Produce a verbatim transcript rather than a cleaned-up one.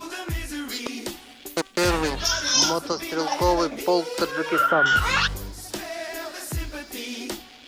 Первый мотострелковый полк Таджикистан.